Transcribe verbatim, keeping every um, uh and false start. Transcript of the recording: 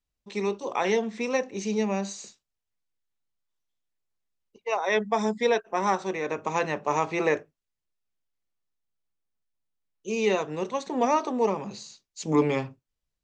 kilo tuh ayam filet isinya, Mas. Iya, ayam paha filet, paha, sorry, ada pahanya, paha filet. Iya, menurut Mas tuh mahal atau murah, Mas? Sebelumnya.